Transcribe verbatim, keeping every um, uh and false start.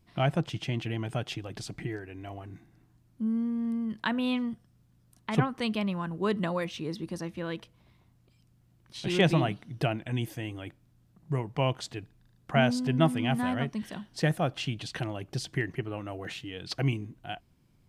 Oh, I thought she changed her name. I thought she like disappeared and no one. Mm, I mean, I so, don't think anyone would know where she is because I feel like she, she hasn't be... like done anything, like wrote books, did press, mm, did nothing after no, that, right? I don't think so. See, I thought she just kind of like disappeared and people don't know where she is. I mean, uh,